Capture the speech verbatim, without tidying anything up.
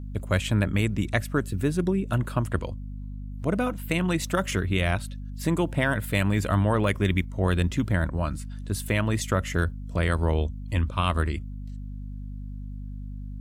the question that made the experts visibly uncomfortable. What about family structure, he asked. Single-parent families are more likely to be poor than two-parent ones. Does family structure play a role in poverty?